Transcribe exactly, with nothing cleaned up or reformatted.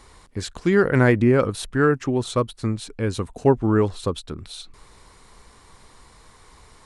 As clear an idea of spiritual substance as of corporeal substance.